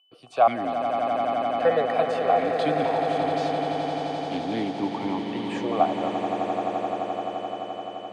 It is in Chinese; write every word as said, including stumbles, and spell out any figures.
一家人，他们看起来真的好熟悉，眼泪都快要滴出来了。